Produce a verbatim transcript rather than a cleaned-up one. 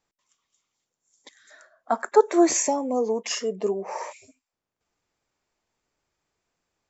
а кто твой самый лучший друг